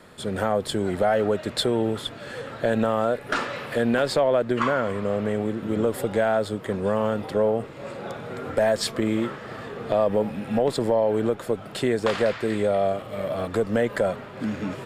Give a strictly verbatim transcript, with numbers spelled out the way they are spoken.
And how to evaluate the tools, and uh, and that's all I do now. You know what I mean? We, we look for guys who can run, throw, bat speed, uh, but most of all, we look for kids that got the uh, a good makeup. Mm-hmm.